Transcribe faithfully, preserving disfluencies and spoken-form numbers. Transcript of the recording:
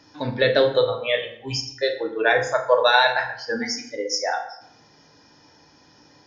completa autonomía lingüística y cultural fue acordada a las regiones diferenciadas.